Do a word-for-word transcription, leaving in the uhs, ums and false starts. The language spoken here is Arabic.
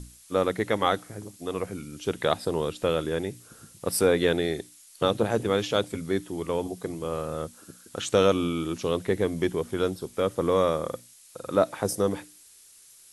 لا لا، كيكه معاك في حته ان انا اروح الشركه احسن واشتغل يعني. اصل يعني انا طول حياتي معلش قاعد في البيت، واللي هو ممكن ما اشتغل شغلانه كده كده من البيت وفريلانس وبتاع، فاللي هو لا، حاسس ان انا